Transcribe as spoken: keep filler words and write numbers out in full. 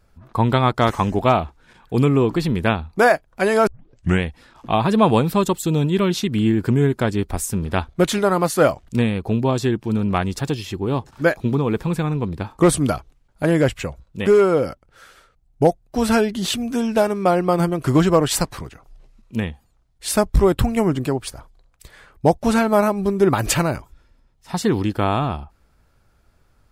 건강학과 광고가 오늘로 끝입니다. 네, 안녕히 가세요. 네. 아, 하지만 원서 접수는 일월 십이일 금요일까지 받습니다. 며칠 더 남았어요. 네, 공부하실 분은 많이 찾아주시고요. 네. 공부는 원래 평생 하는 겁니다. 그렇습니다. 안녕히 가십시오. 네. 그 먹고 살기 힘들다는 말만 하면 그것이 바로 시사 프로죠. 네. 시사 프로의 통념을 좀 깨봅시다. 먹고 살만한 분들 많잖아요. 사실 우리가